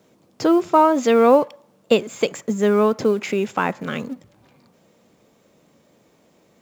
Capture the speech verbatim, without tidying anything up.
two four zero eight six zero two three five nine